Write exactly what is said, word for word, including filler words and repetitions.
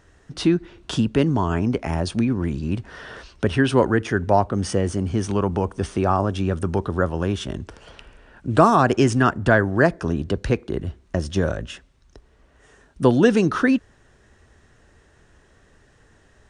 to keep in mind as we read. But here's what Richard Bauckham says in his little book, The Theology of the Book of Revelation. God is not directly depicted as judge. The living creature